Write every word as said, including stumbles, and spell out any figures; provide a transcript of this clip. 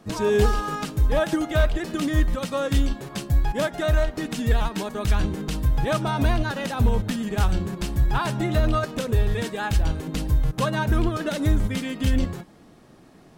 Se eduge kitungi togoi yekere ditia motokan ye mamengare da mopira atile ngotonele jada konya dumu da ngisirigini